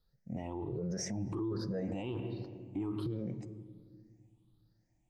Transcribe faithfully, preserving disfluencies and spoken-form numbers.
né, o, assim, um bruto da ideia, eu que